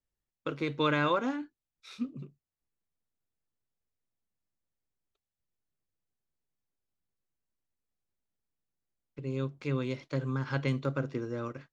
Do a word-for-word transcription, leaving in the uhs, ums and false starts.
Porque por ahora, creo que voy a estar más atento a partir de ahora.